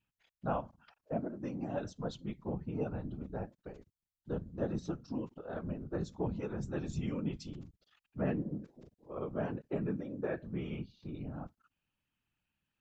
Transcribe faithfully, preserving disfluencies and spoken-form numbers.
Now, everything else must be coherent with that way. That there is a truth. I mean, there is coherence. There is unity. When uh, when anything that we hear